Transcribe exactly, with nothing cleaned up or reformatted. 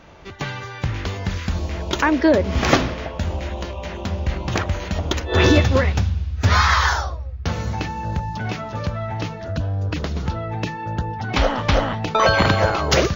I'm good. Get ready.